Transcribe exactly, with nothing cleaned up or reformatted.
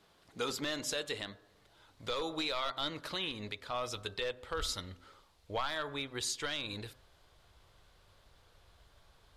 Those men said to him, "Though we are unclean because of the dead person, why are we restrained